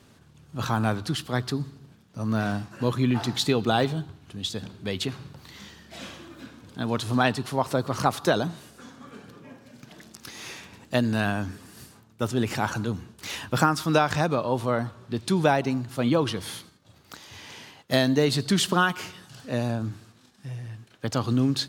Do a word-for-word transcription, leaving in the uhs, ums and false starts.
We gaan naar de toespraak toe. Dan uh, mogen jullie natuurlijk stil blijven. Tenminste, een beetje. En dan wordt er van mij natuurlijk verwacht dat ik wat ga vertellen. En uh, dat wil ik graag gaan doen. We gaan het vandaag hebben over de toewijding van Jozef. En deze toespraak uh, uh, werd al genoemd.